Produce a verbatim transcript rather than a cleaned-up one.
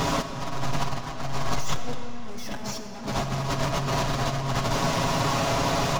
Выше Афина.